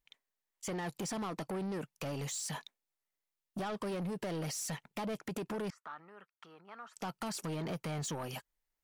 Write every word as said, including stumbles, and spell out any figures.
Se näytti samalta kuin nyrkkeilyssä. Jalkojen hypellessä kädet piti puristaa nyrkkiin ja nostaa kasvojen eteen suojaksi.